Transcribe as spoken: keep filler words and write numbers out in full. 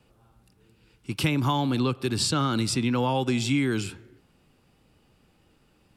He came home, he looked at his son. He said, you know, all these years